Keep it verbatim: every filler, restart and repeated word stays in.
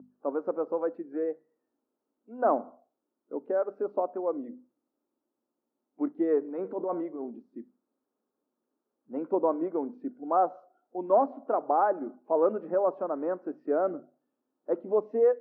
Talvez essa pessoa vai te dizer, não, eu quero ser só teu amigo. Porque nem todo amigo é um discípulo. Nem todo amigo é um discípulo. Mas o nosso trabalho, falando de relacionamentos esse ano, é que você